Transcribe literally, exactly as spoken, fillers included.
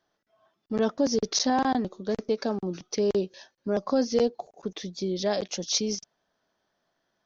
Murakoze cane ku gateka muduteye, murakoze ku kutugirira ico cizere.